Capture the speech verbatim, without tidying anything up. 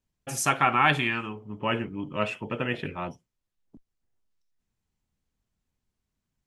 De sacanagem, é, não, não pode, eu acho completamente errado.